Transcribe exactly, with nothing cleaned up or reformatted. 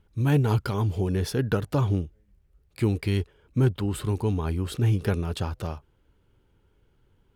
میں ناکام ہونے سے ڈرتا ہوں کیونکہ میں دوسروں کو مایوس نہیں کرنا چاہتا۔